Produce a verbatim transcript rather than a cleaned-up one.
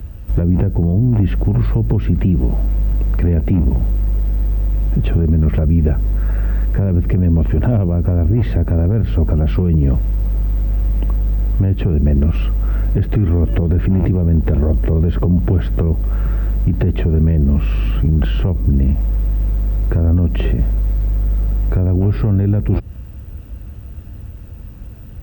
la vida como un discurso positivo, creativo. Echo de menos la vida cada vez que me emocionaba, cada risa, cada verso, cada sueño. Me echo de menos. Estoy roto, definitivamente roto, descompuesto, y te echo de menos, insomne. Cada noche, cada hueso anhela tus